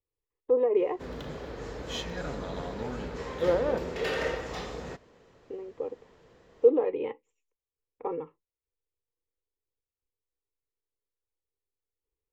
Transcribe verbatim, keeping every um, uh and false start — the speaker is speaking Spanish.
¿Tú lo harías? No importa. ¿Tú lo harías o no?